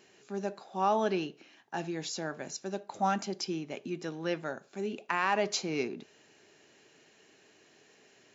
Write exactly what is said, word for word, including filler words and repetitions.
for the quality of your service, for the quantity that you deliver, for the attitude.